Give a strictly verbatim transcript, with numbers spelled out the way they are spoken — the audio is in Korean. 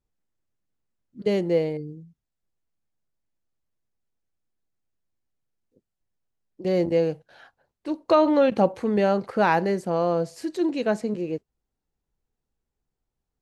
네네. 네네. 뚜껑을 덮으면 그 안에서 수증기가 생기겠